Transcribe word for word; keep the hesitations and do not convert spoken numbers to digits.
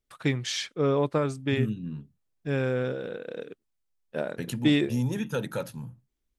fıkhıymış. E, o tarz bir Hmm. e, yani Peki bu bir dini bir tarikat mı?